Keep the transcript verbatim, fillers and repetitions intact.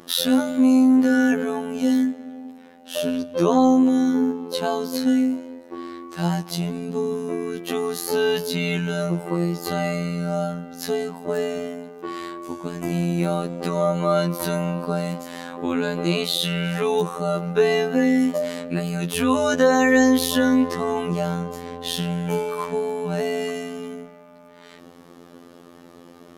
生命的容颜是多么憔悴，它禁不住四季轮回，罪恶摧毁。不管你有多么尊贵，无论你是如何卑微，没有主的人生同样是苦味。